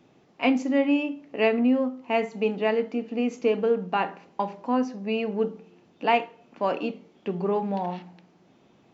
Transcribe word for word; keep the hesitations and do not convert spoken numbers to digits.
Ancillary revenue has been relatively stable but of course we would like for it to grow more